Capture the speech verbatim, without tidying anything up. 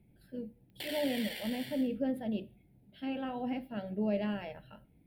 คือที่โรงเรียนหนูก็ไม่ค่อยมีเพื่อนสนิทให้เล่าให้ฟังด้วยได้อะค่ะ